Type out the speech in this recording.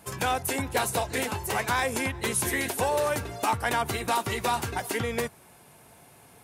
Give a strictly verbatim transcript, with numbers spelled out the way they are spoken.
Nothing can stop me when I hit the street, boy. Back on a fever, fever, I'm feeling it.